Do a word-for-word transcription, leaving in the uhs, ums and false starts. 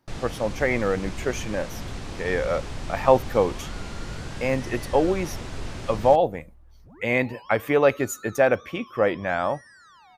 personal trainer, a nutritionist, okay, a, a health coach, and it's always evolving. And I feel like it's it's at a peak right now